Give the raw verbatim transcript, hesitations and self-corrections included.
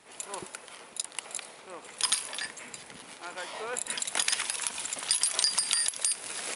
So. So. Arrête-toi.